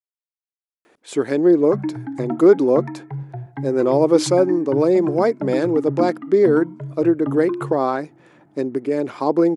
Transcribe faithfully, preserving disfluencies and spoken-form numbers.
Sir Henry looked, and Good looked, and then all of a sudden the lame white man with a black beard uttered a great cry and began hobbling